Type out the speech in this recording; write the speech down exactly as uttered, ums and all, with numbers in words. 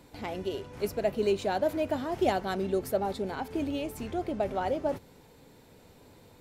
उठाएंगे। इस पर अखिलेश यादव ने कहा कि आगामी लोकसभा चुनाव के लिए सीटों के बंटवारे पर